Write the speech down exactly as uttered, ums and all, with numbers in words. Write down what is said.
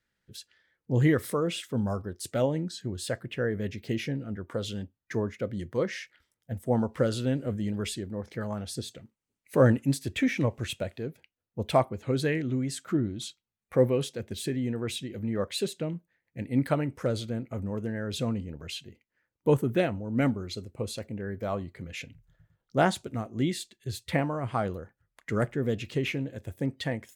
We'll hear first from Margaret Spellings, who was Secretary of Education under President George W. Bush and former president of the University of North Carolina System. For an institutional perspective, we'll talk with Jose Luis Cruz, provost at the City University of New York System and incoming president of Northern Arizona University. Both of them were members of the Post-Secondary Value Commission. Last but not least is Tamara Heiler, Director of Education at the think tank